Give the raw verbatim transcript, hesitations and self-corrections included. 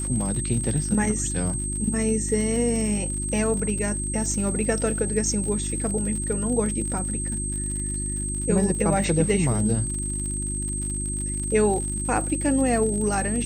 fumado que é interessante. Mas, mas é, é, obriga, é assim, obrigatório que eu diga assim, o gosto fica bom mesmo, porque eu não gosto de páprica. Eu, mas é páprica eu acho que defumada. Deixa um... Eu, páprica não é o laranja?